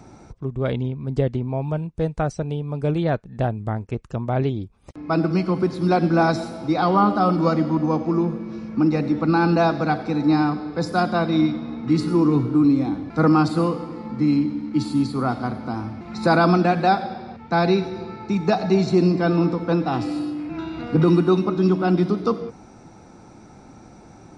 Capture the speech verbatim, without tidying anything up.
dua puluh dua ini menjadi momen pentas seni menggeliat dan bangkit kembali. Pandemi covid sembilan belas di awal tahun dua ribu dua puluh menjadi penanda berakhirnya pesta tari di seluruh dunia, termasuk di I S I Surakarta. Secara mendadak, tari tidak diizinkan untuk pentas. Gedung-gedung pertunjukan ditutup,